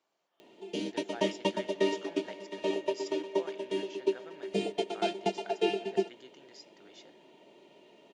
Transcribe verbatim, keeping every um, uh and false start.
Even while the situation is complex, the Singapore Indonesian government authorities are still investigating the situation.